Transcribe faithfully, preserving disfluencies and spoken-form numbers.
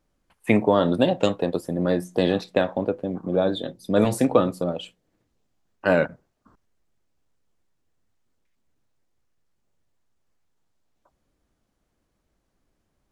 Cinco anos, nem é tanto tempo assim, né? Mas tem gente que tem a conta tem milhares de anos. Mas uns cinco anos, eu acho. É.